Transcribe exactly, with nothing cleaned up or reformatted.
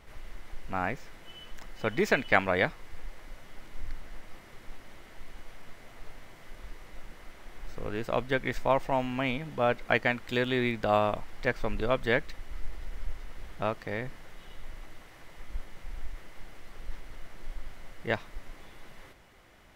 Nice. So decent camera, yeah. So this object is far from me, but I can clearly read the text from the object. Okay. Yeah.